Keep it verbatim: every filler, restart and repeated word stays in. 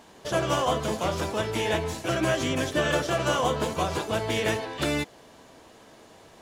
Шаргал алтын кашыклар кирәк, төрмә җимешләре шаргал алтын кашыклар кирәк.